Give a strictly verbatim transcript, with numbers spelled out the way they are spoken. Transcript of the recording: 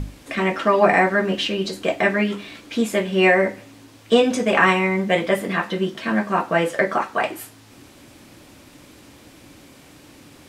kind of curl wherever. Make sure you just get every piece of hair into the iron, but it doesn't have to be counterclockwise or clockwise.